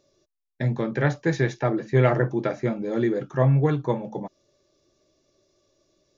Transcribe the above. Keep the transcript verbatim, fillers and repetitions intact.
En contraste, se estableció la reputación de Oliver Cromwell como comandante.